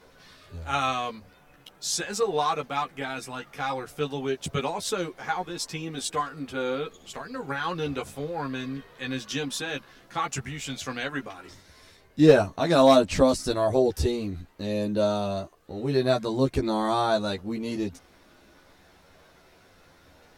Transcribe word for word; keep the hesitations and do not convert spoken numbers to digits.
Yeah. Um, says a lot about guys like Kyler Filowich, but also how this team is starting to starting to round into form, and, and as Jim said, contributions from everybody. Yeah, I got a lot of trust in our whole team, and uh, when we didn't have the look in our eye like we needed